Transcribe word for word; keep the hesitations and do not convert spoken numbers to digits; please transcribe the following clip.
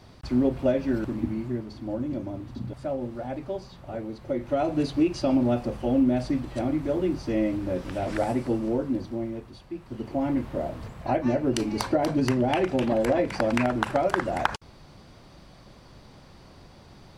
It's a real pleasure for me to be here this morning amongst fellow radicals. I was quite proud this week. Someone left a phone message at the county building saying that that radical warden is going out to speak to the climate crowd. I've never been described as a radical in my life, so I'm not as proud of that.